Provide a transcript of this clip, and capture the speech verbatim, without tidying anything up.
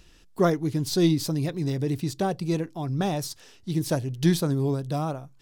great, we can see something happening there. But if you start to get it en masse, you can start to do something with all that data.